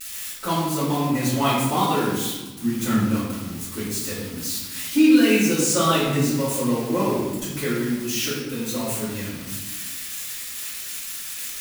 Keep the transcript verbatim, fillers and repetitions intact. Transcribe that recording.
Comes among his white fathers, returned Duncan with great steadiness. He lays aside his buffalo robe to carry the shirt that is offered him.